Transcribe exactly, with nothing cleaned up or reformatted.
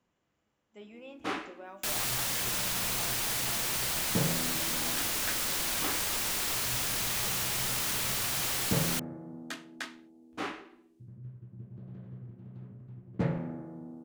The union helped the welfare